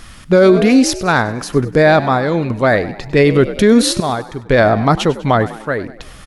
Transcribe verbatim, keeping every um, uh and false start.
Though these planks would bear my own weight, they were too slight to bear much of my freight.